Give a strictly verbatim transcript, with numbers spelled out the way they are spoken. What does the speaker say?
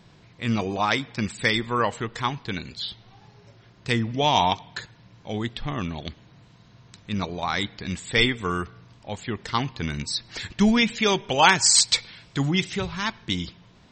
in the light and favor of your countenance. They walk, O Eternal, in the light and favor of your countenance. Do we feel blessed? Do we feel happy?